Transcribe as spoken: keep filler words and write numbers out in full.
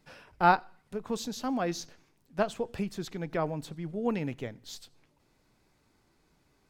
Uh, but of course, in some ways, that's what Peter's going to go on to be warning against.